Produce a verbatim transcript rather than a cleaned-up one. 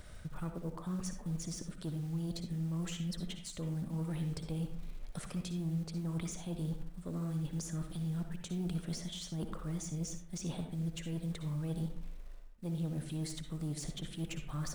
the probable consequences of giving way to the emotions which had stolen over him today, of continuing to notice Hetty, of allowing himself any opportunity for such slight caresses as he had been betrayed into already. Then he refused to believe such a future possible.